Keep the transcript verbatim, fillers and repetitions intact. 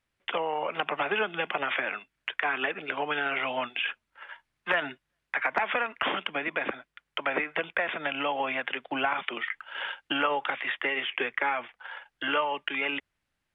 το, να προσπαθήσουν να την επαναφέρουν. Κάνα δηλαδή την λεγόμενη αναζωογόνηση. Δεν τα κατάφεραν, το παιδί πέθανε. Το παιδί δεν πέθανε λόγω ιατρικού λάθους, λόγω καθυστέρησης του ΕΚΑΒ, λόγω του